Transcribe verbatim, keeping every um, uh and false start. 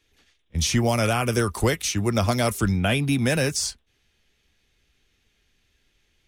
and she wanted out of there quick. She wouldn't have hung out for ninety minutes.